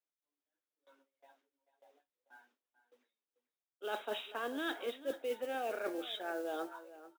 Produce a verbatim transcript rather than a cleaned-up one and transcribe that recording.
La façana és de pedra arrebossada.